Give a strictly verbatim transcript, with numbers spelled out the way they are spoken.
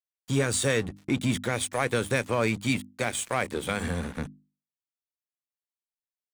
He has said it is gastritis, therefore it is gastritis.